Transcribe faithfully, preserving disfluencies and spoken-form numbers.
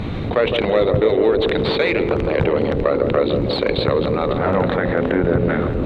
Question whether Bill Wirtz can say to them they're doing it by the president's say-so is another. I don't think I'd do that now.